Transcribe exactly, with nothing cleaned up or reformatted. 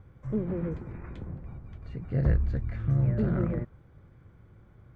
to get it to calm down.